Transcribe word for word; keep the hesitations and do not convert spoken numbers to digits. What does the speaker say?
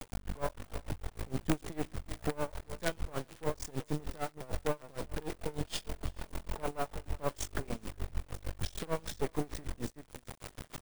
into equal one point four centimeter by four point three inch color touchscreen. Strong security discipline.